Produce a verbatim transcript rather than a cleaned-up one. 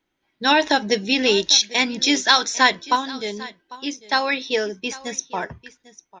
North of the village, and just outside Poundon, is Tower Hill Business Park.